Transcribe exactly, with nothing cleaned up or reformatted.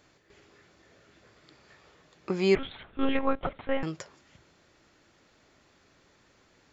вирус нулевой пациент